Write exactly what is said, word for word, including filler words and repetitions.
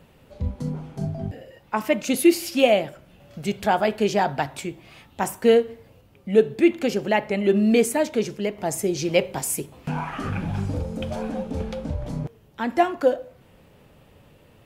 En fait, je suis fière du travail que j'ai abattu parce que le but que je voulais atteindre, le message que je voulais passer, je l'ai passé. En tant que